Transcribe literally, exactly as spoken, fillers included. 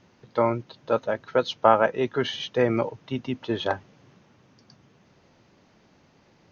getoond dat er kwetsbare ecosystemen op die diepte zijn.